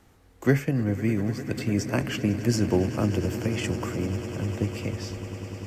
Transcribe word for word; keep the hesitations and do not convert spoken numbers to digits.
Griffin reveals that he is actually visible under the facial cream and they kiss.